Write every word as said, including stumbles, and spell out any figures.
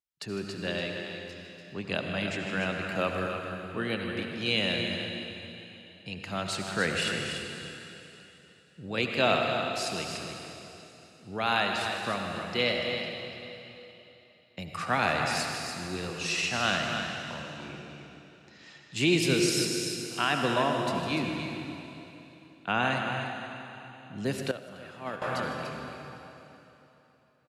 to it today. We got major ground to cover. We're going to begin in consecration. Wake up, sleeper. Rise from the dead, and Christ will shine on you. Jesus, I belong to you. I lift up my heart to you.